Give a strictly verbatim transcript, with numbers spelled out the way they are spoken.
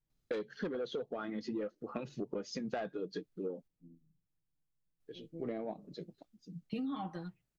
对，特别的受欢迎，也很符合现在的这个嗯，就是互联网的这个环境，挺好的。